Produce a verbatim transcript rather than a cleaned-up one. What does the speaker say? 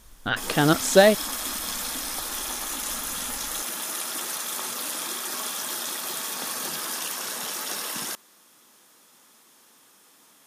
I cannot say.